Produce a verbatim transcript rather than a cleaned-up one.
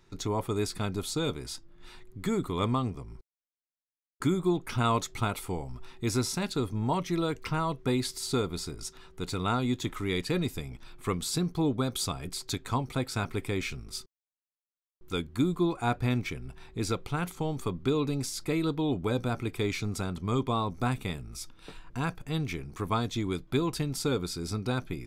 to offer this kind of service, Google among them. Google Cloud Platform is a set of modular cloud-based services that allow you to create anything from simple websites to complex applications. The Google App Engine is a platform for building scalable web applications and mobile backends. App Engine provides you with built-in services and A P Is.